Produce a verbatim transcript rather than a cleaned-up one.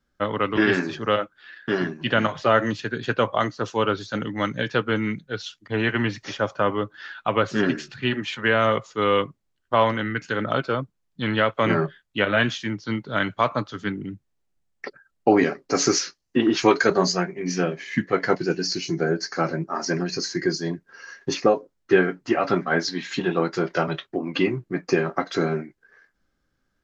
äh, oder logistisch mhm. oder die dann auch sagen, ich hätte, ich hätte auch Angst davor, dass ich dann irgendwann älter bin, es karrieremäßig geschafft habe. Aber es ist mhm. extrem schwer für Frauen im mittleren Alter in Japan, ja. die alleinstehend sind, einen Partner zu finden. Oh ja, das ist, ich, ich wollte gerade noch sagen, in dieser hyperkapitalistischen Welt, gerade in Asien habe ich das viel gesehen. Ich glaube, der, die Art und Weise, wie viele Leute damit umgehen, mit der aktuellen